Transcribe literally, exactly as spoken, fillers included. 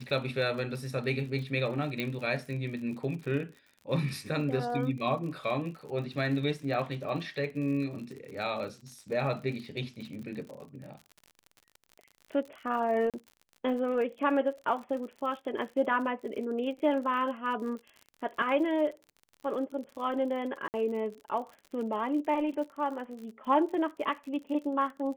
Ich glaube, ich wäre, wenn das ist halt wirklich, wirklich mega unangenehm, du reist irgendwie mit einem Kumpel und dann wirst du Ja. irgendwie magenkrank und ich meine, du willst ihn ja auch nicht anstecken und ja, es es wäre halt wirklich richtig übel geworden, ja. Total. Also ich kann mir das auch sehr gut vorstellen. Als wir damals in Indonesien waren, haben, hat eine von unseren Freundinnen eine auch so ein Mali Belly bekommen. Also sie konnte noch die Aktivitäten machen,